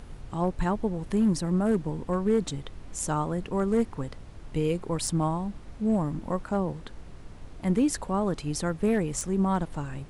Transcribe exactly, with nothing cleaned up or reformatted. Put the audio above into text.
All palpable things are mobile or rigid, solid or liquid, big or small, warm or cold. And these qualities are variously modified.